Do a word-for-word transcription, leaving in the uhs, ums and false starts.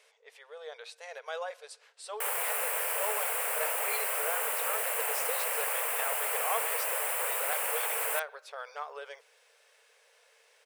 if you really understand it. My life is so dependent and flowing that I'm waiting for that return, and the decisions I make now make it obvious to everybody that I'm waiting for that return, not living